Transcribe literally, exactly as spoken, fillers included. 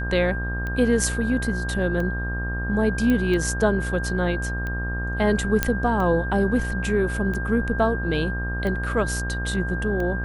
there, it is for you to determine. My duty is done for tonight." And with a bow I withdrew from the group about me and crossed to the door.